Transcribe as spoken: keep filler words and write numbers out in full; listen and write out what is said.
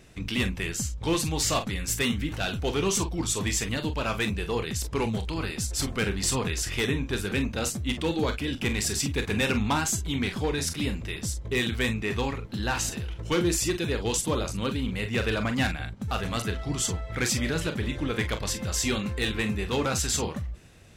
En clientes, Cosmos Sapiens te invita al poderoso curso diseñado para vendedores, promotores, supervisores, gerentes de ventas y todo aquel que necesite tener más y mejores clientes. El Vendedor Láser. Jueves siete de agosto a las nueve y media de la mañana. Además del curso, recibirás la película de capacitación El Vendedor Asesor.